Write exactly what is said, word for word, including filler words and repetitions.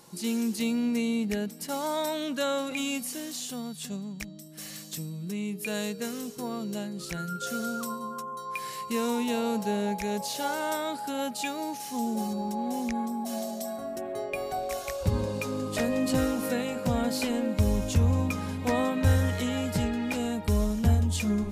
静静里的痛都一次说出，伫立在灯火阑珊处，悠悠的歌唱和祝福。穿成飞花线不住，我们已经越过难处。